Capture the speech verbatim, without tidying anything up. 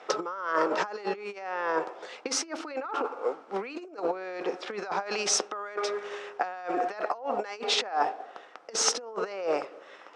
mind. Hallelujah. You see, if we're not reading the Word through the Holy Spirit, um, that old nature is still there.